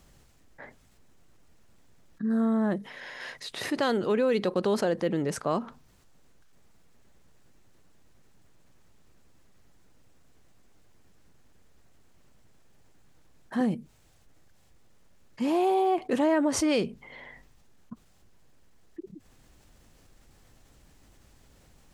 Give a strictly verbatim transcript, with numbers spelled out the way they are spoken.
はい。普段お料理とかどうされてるんですか？はい。ええー、羨ましい。